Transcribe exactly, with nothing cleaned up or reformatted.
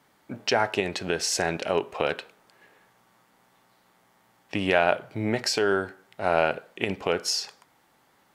jack into this send output, the uh, mixer uh, inputs